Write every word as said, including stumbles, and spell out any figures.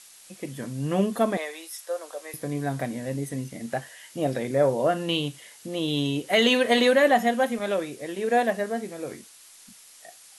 que yo nunca me he visto, nunca me he visto ni Blancanieves, ni Cenicienta, ni El Rey León, ni, ni... El, libro el libro de la selva sí me lo vi, el libro de la selva sí me lo vi.